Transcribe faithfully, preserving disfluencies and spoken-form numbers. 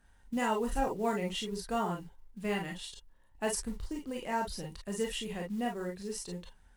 Now, without warning, she was gone, vanished, as completely absent as if she had never existed.